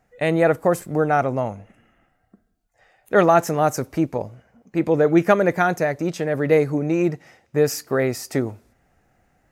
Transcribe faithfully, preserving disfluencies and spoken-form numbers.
And yet, of course, we're not alone. There are lots and lots of people, people that we come into contact each and every day who need this grace too.